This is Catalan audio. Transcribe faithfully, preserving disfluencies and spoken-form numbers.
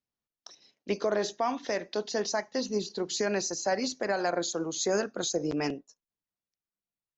Li correspon fer tots els actes d'instrucció necessaris per a la resolució del procediment.